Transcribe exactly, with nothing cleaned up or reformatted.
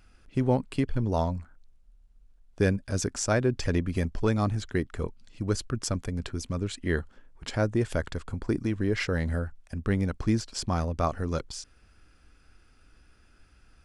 He won't keep him long." Then, as excited Teddy began pulling on his greatcoat, he whispered something into his mother's ear, which had the effect of completely reassuring her and bringing a pleased smile about her lips.